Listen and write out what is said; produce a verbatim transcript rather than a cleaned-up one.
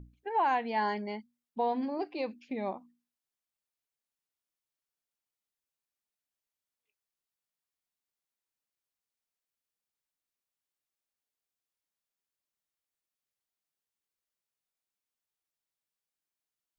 var yani. Bağımlılık yapıyor.